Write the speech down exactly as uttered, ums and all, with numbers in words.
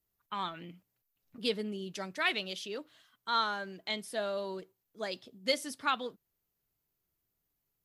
um, given the drunk driving issue. Um, and so like, this is probably